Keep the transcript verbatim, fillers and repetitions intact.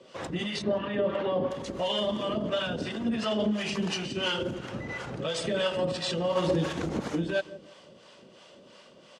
bir İslam'ı yaptık. Allah'ım Rabbe senin rızalınma işin çocuğu. Başka yapmak çıkışımız dedi. Güzel.